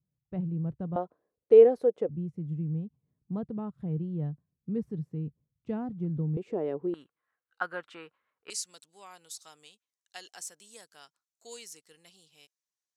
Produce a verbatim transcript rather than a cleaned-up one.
پہلی مرتبہ تیرہ سو چھبیس ہجری میں مطبع خیریہ مصر سے چار جلدوں میں شائع ہوئی، اگرچہ اس مطبوعہ نسخہ میں الاسدیہ کا کوئی ذکر نہیں ہے۔